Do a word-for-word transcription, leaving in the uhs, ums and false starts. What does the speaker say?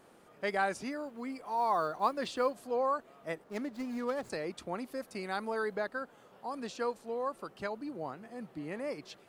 Hey guys, here we are on the show floor at Imaging U S A twenty fifteen. I'm Larry Becker on the show floor for Kelby One and B and H.